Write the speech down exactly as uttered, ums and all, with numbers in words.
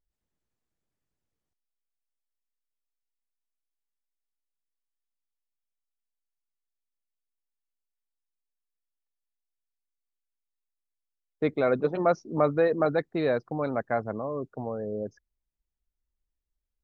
Sí, claro, yo soy más, más de, más de actividades como en la casa, ¿no? Como de